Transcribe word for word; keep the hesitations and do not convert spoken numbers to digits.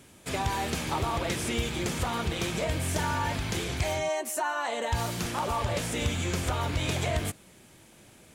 I'll always see you from the inside, the inside out. I'll always see you from the inside.